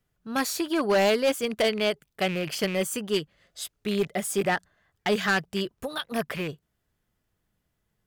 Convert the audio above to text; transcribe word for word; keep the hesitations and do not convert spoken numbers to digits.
ꯃꯁꯤꯒꯤ wireless internet connection ꯑꯁꯤꯒꯤ speed ꯑꯁꯤꯗ ꯑꯩꯍꯥꯛꯇꯤ ꯄꯨꯡꯉꯛ ꯉꯛꯈ꯭ꯔꯦ !